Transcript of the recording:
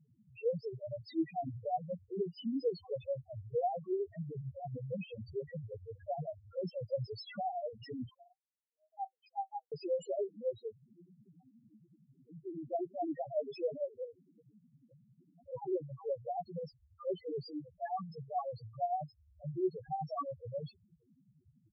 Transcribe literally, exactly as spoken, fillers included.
就是我们去看两个除了新的学生和 I D and the information 学生的这个而且这是全正常这些小语言是你刚才讲到的这个还有个国家这个而且是 the bounds of class and these are content information